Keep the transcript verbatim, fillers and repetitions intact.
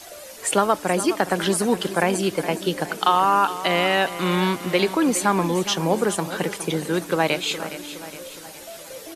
Слова «паразит», а также звуки паразиты, такие как «а», «э», «м», далеко не самым лучшим образом характеризуют говорящего.